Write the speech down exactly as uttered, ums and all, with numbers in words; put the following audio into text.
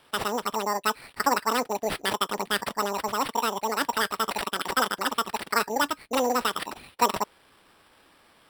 persze nem hagyta olyan dolgokat, ha fogod a kormányt, túl nehezetlen nem tudsz felhozott kormányról hozzá, akkor elvezető magát, akkor találta a felteszköztet, találta a felteszköztet, találta a mindig mindig felteszközt. Tudod, hogy